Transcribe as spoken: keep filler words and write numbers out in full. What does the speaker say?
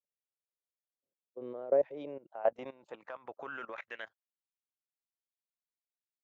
كنا رايحين قاعدين في الكامب كله لوحدنا.